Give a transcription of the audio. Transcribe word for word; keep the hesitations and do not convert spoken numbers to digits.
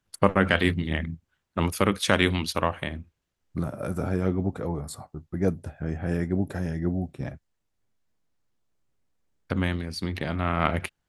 اتفرج عليهم يعني. انا ما اتفرجتش عليهم بصراحة يعني. لا ده هيعجبوك قوي يا صاحبي بجد، هي... هيعجبوك هيعجبوك يعني. تمام يا زميلي، انا اكيد